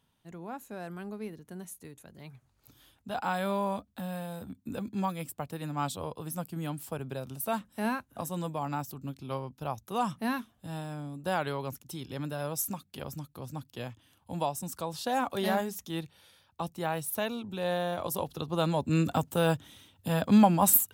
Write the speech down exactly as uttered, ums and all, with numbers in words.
råd før man går videre til neste utfordring? Det er jo eh, det er mange eksperter innom her, så, og vi snakker mye om forberedelse. Ja. Altså når barnet er stort nok til å prate, da. Ja. Eh, det er det jo ganske tidlig, men det er jo å snakke og snakke og snakke om hva som skal skje. Og jeg ja. husker at jeg selv ble også oppdratt på den måten at eh, mammas